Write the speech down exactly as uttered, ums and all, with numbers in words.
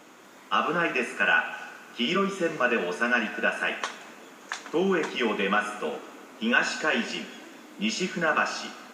危ないですから黄色い線までお下がりください。当駅を出ますと東海神、西船橋、